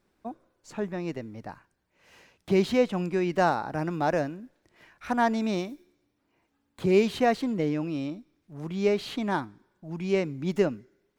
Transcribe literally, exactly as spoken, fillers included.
설명이 됩니다. 계시의 종교이다 라는 말은 하나님이 계시하신 내용이 우리의 신앙, 우리의 믿음,